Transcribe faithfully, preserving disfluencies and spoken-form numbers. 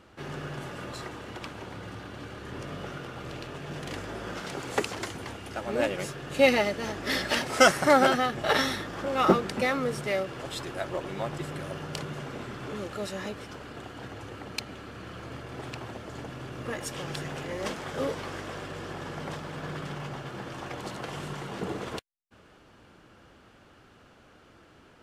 たまんないじゃない。いやだ。Enggak, ook gamma still. Oh, still that rock, we might difficult. Oh gosh, I hate it. Wet spots again. Oh.